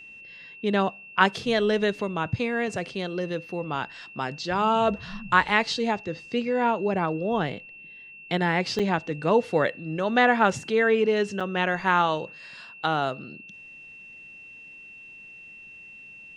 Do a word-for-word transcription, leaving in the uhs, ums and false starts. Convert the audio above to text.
You know, I can't live it for my parents. I can't live it for my, my job. I actually have to figure out what I want, and I actually have to go for it. No matter how scary it is, no matter how, um,